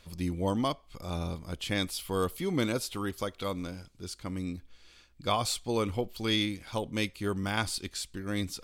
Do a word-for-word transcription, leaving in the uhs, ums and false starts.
of the warm-up, uh, a chance for a few minutes to reflect on the, this coming gospel and hopefully help make your Mass experience